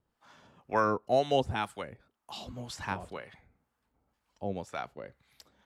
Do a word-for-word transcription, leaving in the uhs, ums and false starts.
We're almost halfway. Almost halfway. Almost halfway.